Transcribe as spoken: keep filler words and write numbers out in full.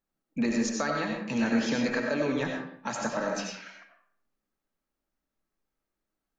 desde España, en la región de Cataluña, hasta Francia.